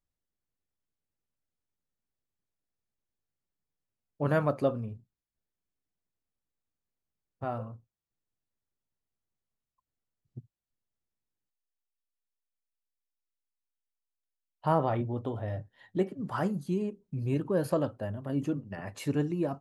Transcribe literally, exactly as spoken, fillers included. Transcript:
उन्हें मतलब नहीं। हाँ। हाँ भाई वो तो है। लेकिन भाई ये मेरे को ऐसा लगता है ना भाई, जो नेचुरली आप